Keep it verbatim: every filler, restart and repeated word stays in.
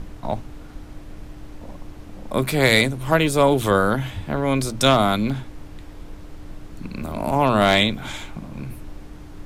Oh. Okay, the party's over. Everyone's done. Alright.